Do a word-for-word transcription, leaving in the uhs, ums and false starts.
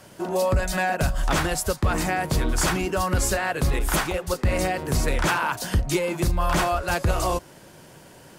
All that matter, I messed up, I had you. Let's meet on a Saturday. Forget what they had to say. I gave you my heart like a